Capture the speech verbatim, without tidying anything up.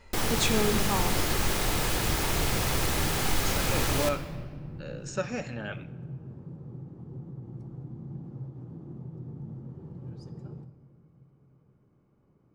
صحيح و صحيح نعم.